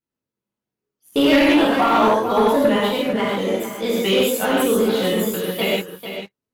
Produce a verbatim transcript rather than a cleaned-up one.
Theory of all voltammetric methods is based on solutions with fixed